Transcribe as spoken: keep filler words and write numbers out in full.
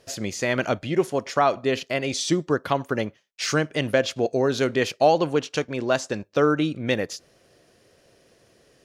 sesame salmon, a beautiful trout dish, and a super comforting shrimp and vegetable orzo dish, all of which took me less than thirty minutes.